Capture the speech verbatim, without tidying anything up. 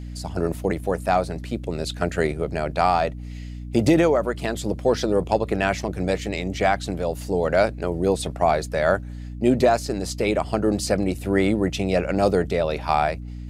It's one hundred forty-four thousand people in this country who have now died. He did, however, cancel a portion of the Republican National Convention in Jacksonville, Florida. No real surprise there. New deaths in the state, one hundred seventy-three, reaching yet another daily high.